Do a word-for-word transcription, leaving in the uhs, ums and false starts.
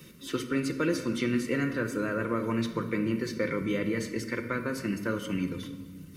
Sus principales funciones eran trasladar vagones por pendientes ferroviarias escarpadas en Estados Unidos.